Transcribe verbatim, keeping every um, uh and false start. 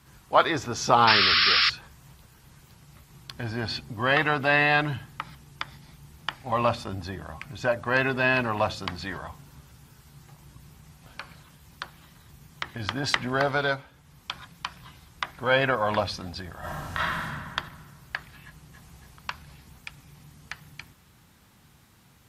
What is the sign of this? Is this greater than or less than zero? Is that greater than or less than zero? Is this derivative greater or less than zero?